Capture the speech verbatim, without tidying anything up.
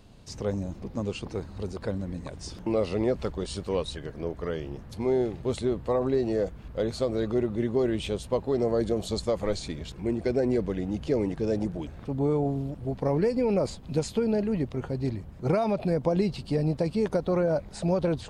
В стране. Тут надо что-то радикально меняться. У нас же нет такой ситуации, как на Украине. Мы после правления Александра Григорьевича спокойно войдем в состав России. Мы никогда не были никем и никогда не будем. Чтобы в управлении у нас достойные люди приходили. Грамотные политики, а не такие, которые смотрят